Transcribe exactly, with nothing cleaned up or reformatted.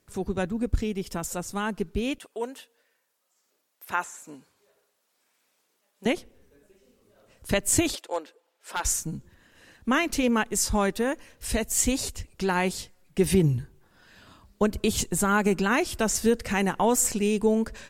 worüber du gepredigt hast, das war Gebet und Fasten. Nicht? Verzicht und Fasten. Mein Thema ist heute Verzicht gleich Gewinn. Und ich sage gleich, das wird keine Auslegung